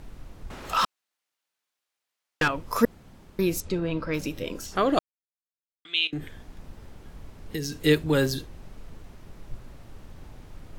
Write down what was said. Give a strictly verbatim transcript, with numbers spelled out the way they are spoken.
No, he's doing crazy things. Hold on. I mean, is it was